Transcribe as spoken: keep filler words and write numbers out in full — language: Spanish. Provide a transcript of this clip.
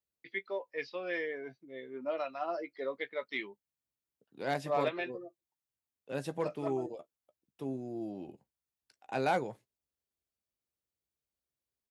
científico eso de, de, de una granada y creo que es creativo. Gracias por tu, gracias por tu, tu halago.